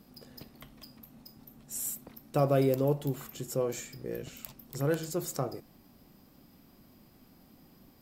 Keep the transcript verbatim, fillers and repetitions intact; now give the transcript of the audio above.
stada jenotów czy coś, wiesz, zależy co wstawię.